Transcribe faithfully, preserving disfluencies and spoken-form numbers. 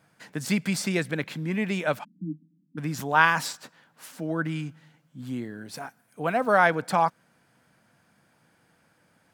that Z P C has been a community of hope for these last forty years. Whenever I would talk